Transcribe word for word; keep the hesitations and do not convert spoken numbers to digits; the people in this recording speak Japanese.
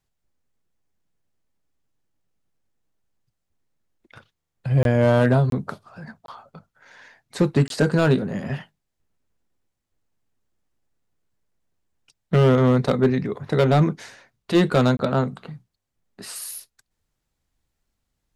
へえ、ラムか。なんかちょっと行きたくなるよね。うんうん、食べれるよ。だからラム、っていうかなんかなんだっけ。